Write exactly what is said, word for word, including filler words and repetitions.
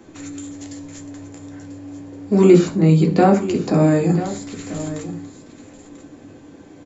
уличная еда в китае